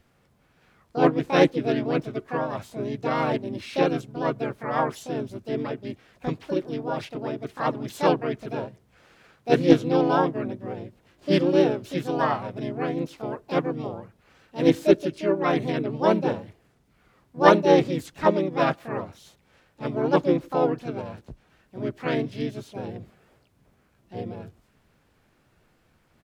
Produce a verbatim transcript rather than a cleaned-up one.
Lord, we thank you that he went to the cross and he died and he shed his blood there for our sins that they might be completely washed away. But Father, we celebrate today that he is no longer in the grave. He lives, he's alive, and he reigns forevermore. And he sits at your right hand, and one day, one day he's coming back for us. And we're looking forward to that. And we pray in Jesus' name. Amen.